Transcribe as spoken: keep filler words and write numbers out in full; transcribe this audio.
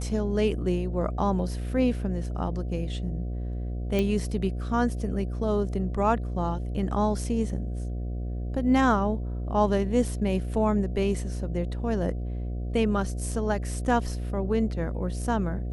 till lately were almost free from this obligation. They used to be constantly clothed in broadcloth in all seasons. But now, although this may form the basis of their toilet, they must select stuffs for winter or summer